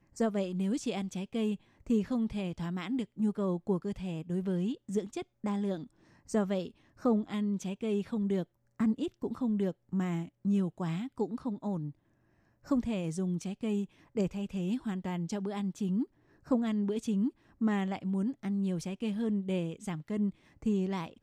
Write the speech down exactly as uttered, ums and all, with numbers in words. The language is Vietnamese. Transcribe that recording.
Do vậy, nếu chỉ ăn trái cây thì không thể thỏa mãn được nhu cầu của cơ thể đối với dưỡng chất đa lượng. Do vậy, không ăn trái cây không được, ăn ít cũng không được mà nhiều quá cũng không ổn. Không thể dùng trái cây để thay thế hoàn toàn cho bữa ăn chính. Không ăn bữa chính mà lại muốn ăn nhiều trái cây hơn để giảm cân thì lại